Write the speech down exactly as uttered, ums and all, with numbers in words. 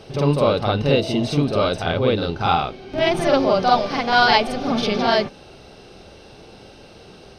中组的团体亲手做的彩绘软卡。因为这个活动，看到来自不同学校的